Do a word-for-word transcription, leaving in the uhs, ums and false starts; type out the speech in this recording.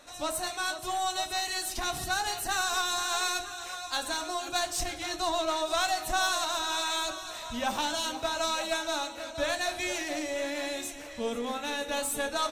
واسه مردونه بریز کفترتم، از امون بچگی دور آورتم، یه حرم برای من بنویس قربون دست دام